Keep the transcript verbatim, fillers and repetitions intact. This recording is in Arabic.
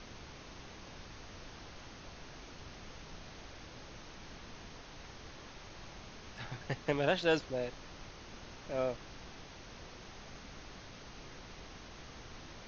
ملهاش لازمة يعني. اه